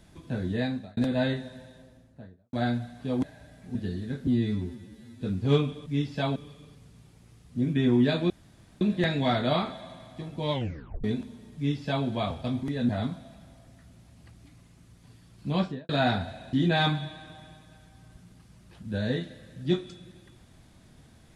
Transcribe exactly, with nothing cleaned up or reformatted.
Thời gian tại nơi đây, Thầy đã ban cho quý chị rất nhiều tình thương ghi sâu. Những điều giáo huấn chan hòa đó, chúng con nguyện ghi sâu vào tâm quý anh Thảm. Nó sẽ là chỉ nam để giúp